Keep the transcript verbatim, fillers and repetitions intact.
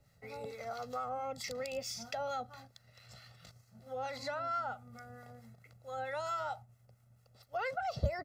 Come on, Therese, stop. What's up? What up? Why is my hair